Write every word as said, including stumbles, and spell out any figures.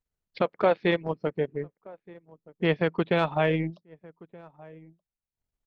सबका सेम हो सके फिर। सबका सेम हो सके। ऐसे कुछ है हाई। ऐसे कुछ है हाई।